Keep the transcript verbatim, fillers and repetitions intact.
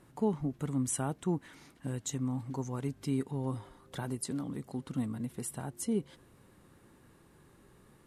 U prvom satu ćemo govoriti o tradicionalnoj kulturnoj manifestaciji.